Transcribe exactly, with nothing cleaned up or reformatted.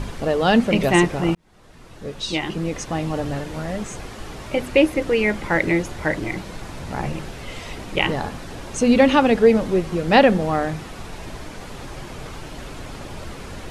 that I learned from exactly. Jessica. Which, yeah. Can you explain what a metamor is? It's basically your partner's partner. Right. Yeah. Yeah. So you don't have an agreement with your metamor.